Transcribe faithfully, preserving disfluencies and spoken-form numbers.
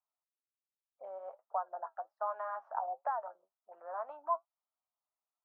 Eh, cuando las personas adoptaron el veganismo,